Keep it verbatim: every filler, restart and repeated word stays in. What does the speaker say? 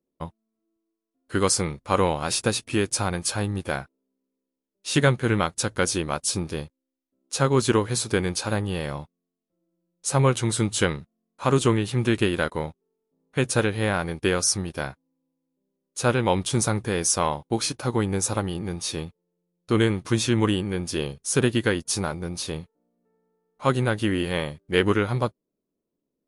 그것은 바로 아시다시피 회차하는 차입니다. 시간표를 막차까지 마친 뒤 차고지로 회수되는 차량이에요. 삼월 중순쯤 하루 종일 힘들게 일하고 회차를 해야 하는 때였습니다. 차를 멈춘 상태에서 혹시 타고 있는 사람이 있는지 또는 분실물이 있는지 쓰레기가 있진 않는지 확인하기 위해 내부를 한바퀴